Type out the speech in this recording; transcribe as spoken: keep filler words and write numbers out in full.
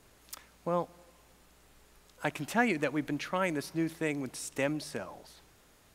Well, I can tell you that we've been trying this new thing with stem cells.